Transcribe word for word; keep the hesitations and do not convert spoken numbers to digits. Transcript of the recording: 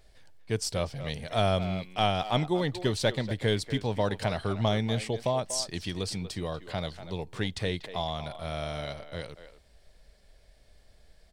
Good stuff, Emmy. Um, uh, I'm going to go second because people have already kind of heard my initial thoughts. If you listen to our kind of little pre-take on uh, uh,